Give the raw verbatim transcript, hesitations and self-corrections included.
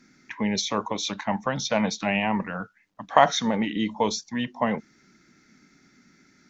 between a circle's circumference and its diameter approximately equals three point